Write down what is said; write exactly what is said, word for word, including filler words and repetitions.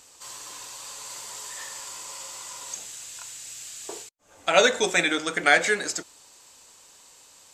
Another cool thing to do with liquid nitrogen is to